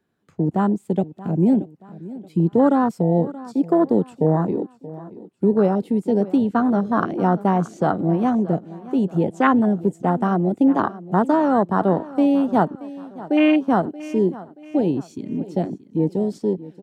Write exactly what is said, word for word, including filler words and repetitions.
부담스럽다면 뒤돌아서 찍어도 좋아요. 如果要去这个地方的话，要在什么样的地铁站呢？不知道大家有没有听到？ 맞아요, 바로 회현。 회현是会贤站，也就是